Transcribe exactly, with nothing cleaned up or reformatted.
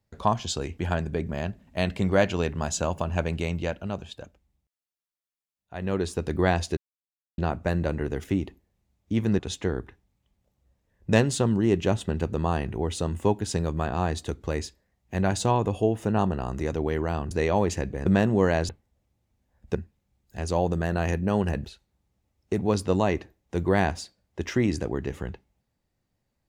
cautiously behind the big man and congratulated myself on having gained yet another step. I noticed that the grass did not bend under their feet, even the disturbed. Then some readjustment of the mind or some focusing of my eyes took place, and I saw the whole phenomenon the other way round. They always had been. The men were as the, as all the men I had known had. It was the light, the grass, the trees that were different.